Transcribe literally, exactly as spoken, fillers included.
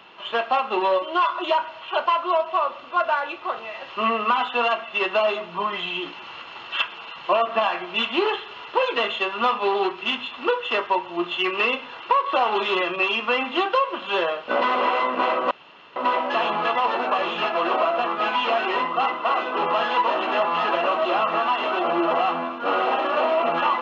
Przepadło. No, jak przepadło, to zgoda i koniec. Masz rację, daj buzi. O tak, widzisz? Pójdę się znowu upić, znów się pokłócimy, pocałujemy i będzie dobrze. Tańcował Kuba i jego luba, tak wywijali ucha, ha, Kuba nie bądź miał tyle robi, a ona jego luba.